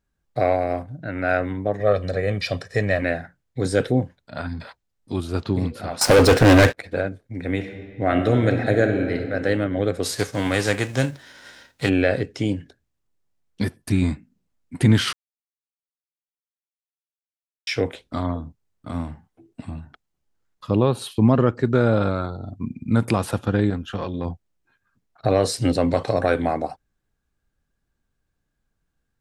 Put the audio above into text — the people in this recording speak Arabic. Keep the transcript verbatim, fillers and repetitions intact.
اه انا مرة كنا راجعين بشنطتين نعناع والزيتون. آه، والزيتون آه، صح. سلطة زيتون هناك كده جميل، وعندهم الحاجة اللي يبقى دايما موجودة في الصيف ومميزة جدا، ال- التين. التين. تين الش... الشوكي. اه اه اه. خلاص في مرة كده نطلع سفرية ان شاء الله. خلاص نظبطها قريب مع بعض.